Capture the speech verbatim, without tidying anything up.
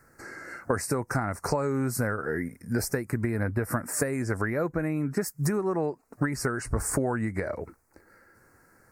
or still kind of closed, or the state could be in a different phase of reopening. Just do a little research before you go.